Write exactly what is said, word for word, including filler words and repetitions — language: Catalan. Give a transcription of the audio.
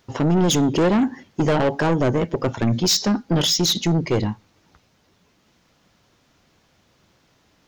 la família Junquera i de l'alcalde d'època franquista Narcís Junquera.